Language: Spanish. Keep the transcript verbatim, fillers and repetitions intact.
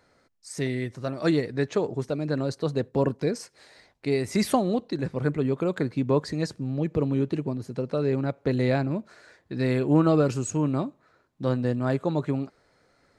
Sí, totalmente. Oye, de hecho, justamente, ¿no? Estos deportes que sí son útiles. Por ejemplo, yo creo que el kickboxing es muy, pero muy útil cuando se trata de una pelea, ¿no? De uno versus uno, donde no hay como que un